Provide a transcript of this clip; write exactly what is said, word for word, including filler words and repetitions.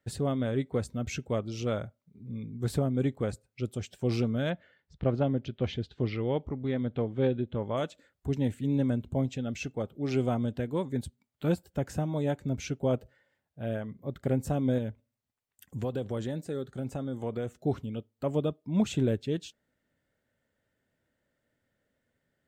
wysyłamy request na przykład, że wysyłamy request, że coś tworzymy, sprawdzamy, czy to się stworzyło, próbujemy to wyedytować, później w innym endpoincie na przykład używamy tego, więc to jest tak samo jak na przykład e, odkręcamy wodę w łazience i odkręcamy wodę w kuchni. No ta woda musi lecieć.